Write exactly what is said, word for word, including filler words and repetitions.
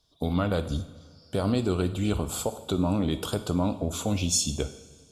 aux maladies, permet de réduire fortement les traitements aux fongicides.